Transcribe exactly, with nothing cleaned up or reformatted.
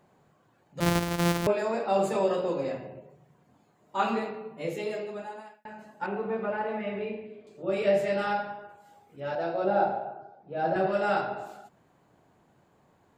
बोले हुए अव से औरत हो गया। अंग, ऐसे ही अंग बनाना है। अंग पे बनाने में भी वही ऐसे ना, यादा गोला, यादा गोला,